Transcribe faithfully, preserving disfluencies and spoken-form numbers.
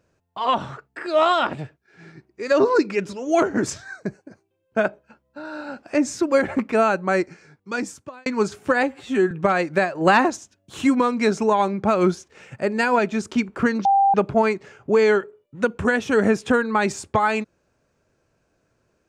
Oh, God! It only gets worse! I swear to God, my my spine was fractured by that last humongous long post, and now I just keep cringing to the point where the pressure has turned my spine